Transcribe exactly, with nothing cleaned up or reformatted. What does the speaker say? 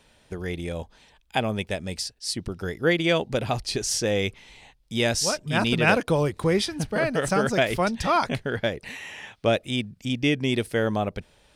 the radio. I don't think that makes super great radio, but I'll just say, yes. What? You Mathematical a, equations, Brian? It sounds right, like fun talk. Right. But he he did need a fair amount of